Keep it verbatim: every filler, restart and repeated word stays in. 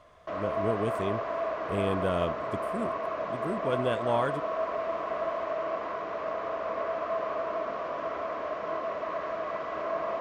went with him, and uh, the group the group wasn't that large.